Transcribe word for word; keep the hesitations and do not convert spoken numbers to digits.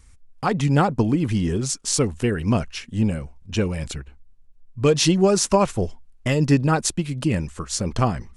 "I do not believe he is so very much, you know," Joe answered. But she was thoughtful and did not speak again for some time.